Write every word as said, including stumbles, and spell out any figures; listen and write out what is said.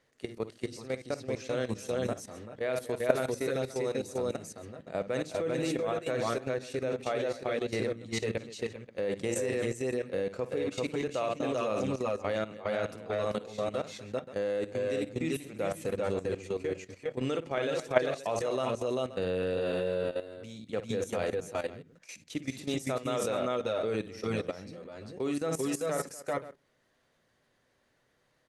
vakit geçirmekten hoşlanan insanlar, insanlar veya sosyal anksiyetesi olan insanlar. insanlar. Ben hiç öyle değilim. Arkadaşlarımla paylaşırım, içerim, içerim, e, gezerim, gezerim. E, kafayı bir şekilde dağıtmamız lazım. lazım. Hayat, hayatın olağan dışında. E, gündelik bir sürü derslerimiz oluyor çünkü. Bunları paylaştıkça azalan, azalan e, bir yapıya sahip. sahip. Ki bütün Ki insanlar, bütün insanlar da öyle düşünüyor bence. bence. O yüzden, o yüzden sık sık